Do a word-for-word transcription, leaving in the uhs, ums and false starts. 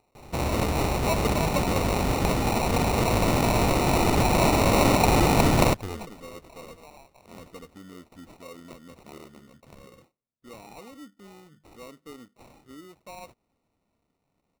Yeah, I wouldn't do Johnson too fast.